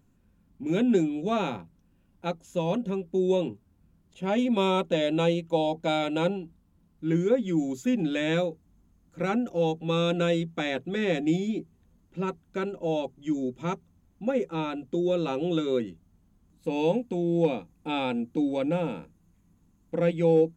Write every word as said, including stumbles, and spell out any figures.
เหมือนหนึ่งว่าอักษรทั้งปวงใช้มาแต่ในกอกานั้นเหลืออยู่สิ้นแล้วครั้นออกมาในแปดแม่นี้ผลัดกันออกอยู่พักไม่อ่านตัวหลังเลยสองตัวอ่านตัวหน้าประโยค